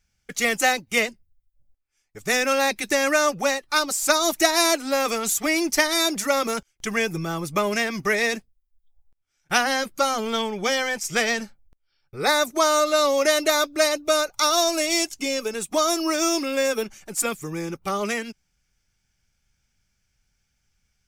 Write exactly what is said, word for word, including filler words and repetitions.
a chance I get. If they don't like it, they're all wet. I'm a soft-eyed lover, swing-time drummer. To rhythm I was born and bred. I've followed where it's led. Life wallowed and I bled, but all it's given is one room living and suffering appalling.